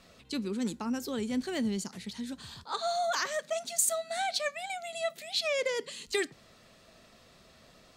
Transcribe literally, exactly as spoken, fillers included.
就比如说你帮他做了一件特别特别小的事，他就说 Oh, I, thank you so much, I really really appreciate it， 就是